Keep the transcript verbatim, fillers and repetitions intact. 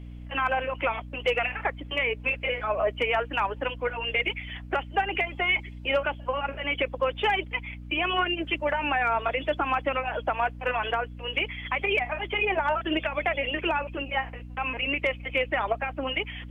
నాళాల్లో clots ఉంటే కనుక ఖచ్చితంగా అడ్మిట్ చేయాల్సిన అవసరం కూడా ఉండేది. ప్రస్తుతానికైతే ఇది ఒక శుభవార్తనే చెప్పుకోవచ్చు. అయితే సీఎంఓ నుంచి కూడా మరింత సమాచారం సమాచారం అందాల్సి ఉంది. అయితే ఎడమ చెయ్యి లాగుతుంది కాబట్టి అది ఎందుకు లాగుతుంది అని మరిన్ని టెస్ట్ చేసే అవకాశం ఉంది.